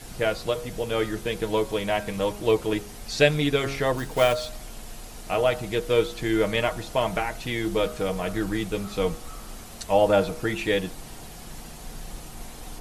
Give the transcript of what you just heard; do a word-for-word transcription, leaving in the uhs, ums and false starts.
Podcast. Let people know you're thinking locally and acting lo- locally. Send me those show requests. I like to get those too. I may not respond back to you, but um, I do read them, so all that is appreciated.